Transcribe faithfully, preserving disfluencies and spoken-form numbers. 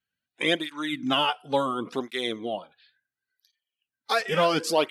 Andy Reid not learn from game one? I, you know, it's like